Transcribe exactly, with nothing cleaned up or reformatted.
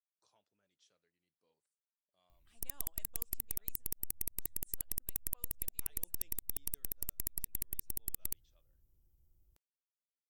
complement each other. You need both. Um, I know, and both can be reasonable. So, like both can be. I reasonable. don't think either of them can be reasonable without each other.